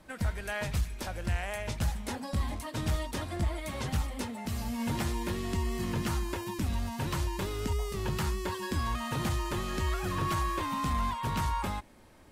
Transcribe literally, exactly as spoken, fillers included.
ठग ले ठग ले ठग ले ठग ले ठग ले